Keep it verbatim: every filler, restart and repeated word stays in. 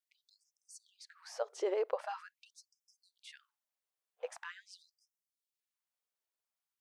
C'est juste que vous sortirez pour faire votre petite culture. L'expérience vite.